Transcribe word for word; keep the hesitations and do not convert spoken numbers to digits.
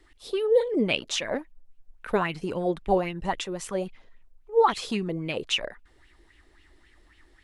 "Human nature?" cried the old boy impetuously. "What human nature?"